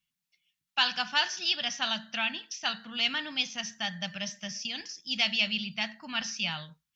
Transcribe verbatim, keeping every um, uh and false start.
Pel que fa als llibres electrònics, el problema només ha estat de prestacions i de viabilitat comercial.